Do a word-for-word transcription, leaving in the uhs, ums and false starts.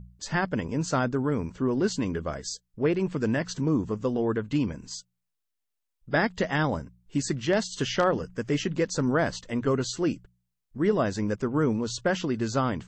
happening inside the room through a listening device, waiting for the next move of the Lord of Demons. Back to Alan, he suggests to Charlotte that they should get some rest and go to sleep, realizing that the room was specially designed